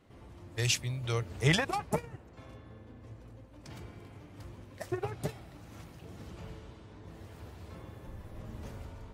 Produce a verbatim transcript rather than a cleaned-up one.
beş bin dört yüz elli dört bin. elli dört bin.